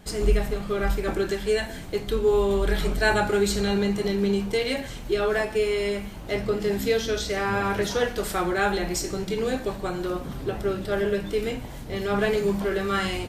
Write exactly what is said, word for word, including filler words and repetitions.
Esa indicación geográfica protegida estuvo registrada provisionalmente en el Ministerio y ahora que el contencioso se ha resuelto favorable a que se continúe, pues cuando los productores lo estimen, eh, no habrá ningún problema en